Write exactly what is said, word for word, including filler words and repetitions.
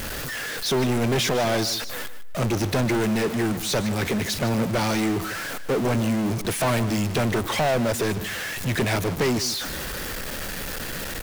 So when you initialize under the dunder init, you're setting like an exponent value, but when you define the dunder call method, you can have a base